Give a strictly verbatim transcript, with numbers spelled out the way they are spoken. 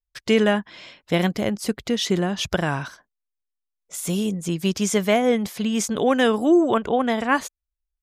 Stille, während der entzückte Schiller sprach. »Sehen Sie, wie diese Wellen fließen, ohne Ruh und ohne Rast.